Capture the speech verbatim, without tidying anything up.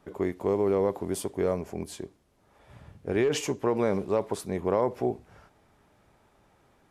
koji, koji obavlja ovakvu visoku javnu funkciju. Riješit ću problem zaposlenih u R A O P-u,